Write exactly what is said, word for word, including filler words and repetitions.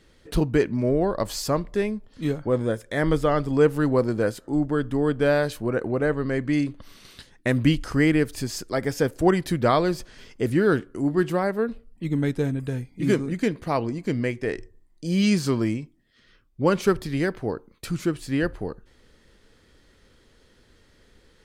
a little bit more of something, yeah. whether that's Amazon delivery, whether that's Uber, DoorDash, whatever it may be, and be creative to, like I said, forty-two dollars. If you're an Uber driver, you can make that in a day. You can, you can probably, you can make that easily. One trip to the airport, two trips to the airport.